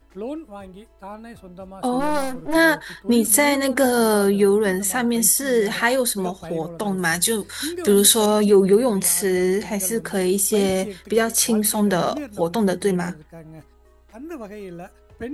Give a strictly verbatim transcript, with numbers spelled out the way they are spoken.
loan வாங்கி தானே சொந்தமா哦，那你在那个游轮上面是还有什么活动吗？就比如说有游泳池，还是可以一些比较轻松的活动的，对吗？அந்த வகையில்